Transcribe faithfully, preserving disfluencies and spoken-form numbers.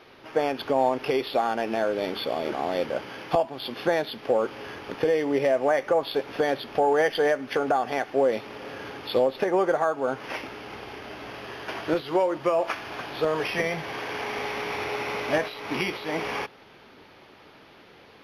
Fan's going, case on it and everything, so, you know, I had to help with some fan support. But today we have lack of fan support. We actually have them turned down halfway. So let's take a look at the hardware. This is what we built. This is our machine. That's the heatsink.